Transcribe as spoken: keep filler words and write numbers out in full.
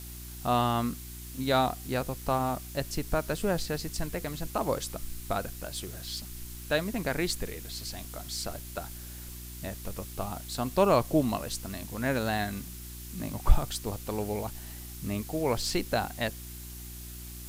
Um, ja ja tota, että siitä päättäisiin yhdessä ja sitten sen tekemisen tavoista päätettäisiin yhdessä. Tämä ei ole mitenkään ristiriidassa sen kanssa, että, että tota, se on todella kummallista niin kuin edelleen niin kuin kaksituhattaluvulla niin kuulla sitä, että